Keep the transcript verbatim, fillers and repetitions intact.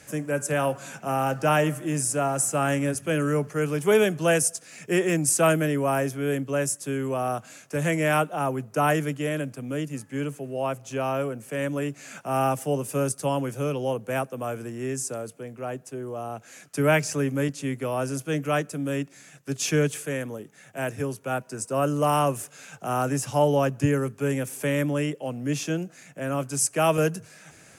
I think that's how uh, Dave is uh, saying it. It's been a real privilege. We've been blessed in so many ways. We've been blessed to uh, to hang out uh, with Dave again and to meet his beautiful wife, Jo, and family uh, for the first time. We've heard a lot about them over the years, so it's been great to uh, to actually meet you guys. It's been great to meet the church family at Hills Baptist. I love uh, this whole idea of being a family on mission, and I've discovered